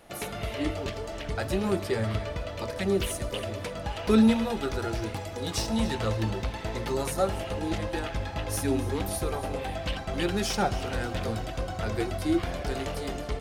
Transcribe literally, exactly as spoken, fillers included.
И одинокие они, под конец все подумали. То ли немного дорожит, не чинили давно, и глаза не ребят, все умрут все равно. Верный шаг, Антон, огоньки далеки.